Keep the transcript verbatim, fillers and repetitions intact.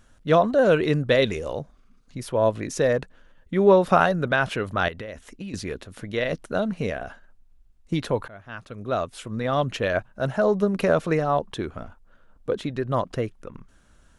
"Yonder in Belial," he suavely said, "you will find the matter of my death easier to forget than here." He took her hat and gloves from the armchair and held them carefully out to her, but she did not take them.